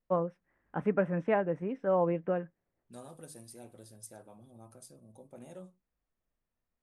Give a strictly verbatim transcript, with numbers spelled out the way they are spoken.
Así presencial, decís, o virtual. No, no, presencial, presencial. Vamos a una casa de un compañero